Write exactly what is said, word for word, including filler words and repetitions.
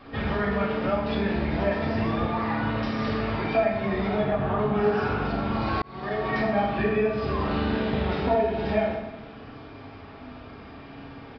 Very much welcome to the season. We thank you. You went up for this. We're able to come out and do this. We're excited to have it.